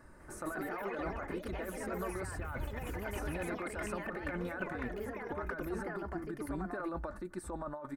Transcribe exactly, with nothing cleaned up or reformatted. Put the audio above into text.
salarial é um papel que deve ser negociado. A minha negociação pode caminhar bem. Com a camisa do clube do Inter, Alan Patrick soma nove